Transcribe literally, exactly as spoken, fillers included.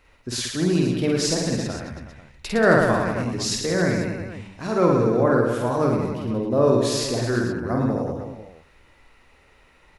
The scream came a second time, terrifying and despairing. Out over the water following it came a low, scattered rumble.